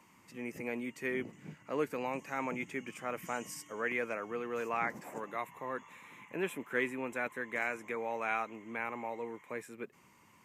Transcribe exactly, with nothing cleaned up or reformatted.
did anything on YouTube. I looked a long time on YouTube to try to find a radio that I really, really liked for a golf cart. And there's some crazy ones out there, guys that go all out and mount them all over places. But